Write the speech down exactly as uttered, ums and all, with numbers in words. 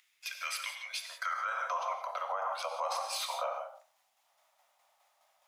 Доступность никогда не должна подрывать безопасность суда.